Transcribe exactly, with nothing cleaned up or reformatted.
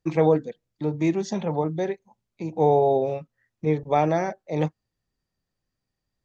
Revolver. Los Beatles en Revolver y- o Nirvana en los